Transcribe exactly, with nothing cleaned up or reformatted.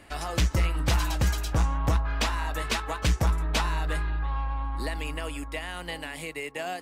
The whole thing vibing, vibing, vibing. Let me know you down and I hit it up.